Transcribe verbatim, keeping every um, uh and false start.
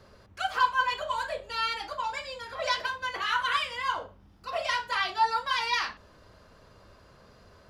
ก็ทำอะไรก็บอกติดงานเนี่ยก็บอกไม่มีเงินก็พยายามทำเงินหามาให้แล้วก็พยายามจ่ายเงินแล้วไงอ่ะ